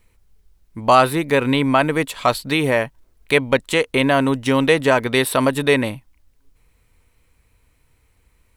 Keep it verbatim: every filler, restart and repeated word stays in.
ਬਾਜ਼ੀਗਰਨੀ ਮਨ ਵਿਚ ਹੱਸਦੀ ਹੈ ਕਿ ਬੱਚੇ ਇਨ੍ਹਾਂ ਨੂੰ ਜਿਊਂਦੇ ਜਾਗਦੇ ਸਮਝਦੇ ਨੇ.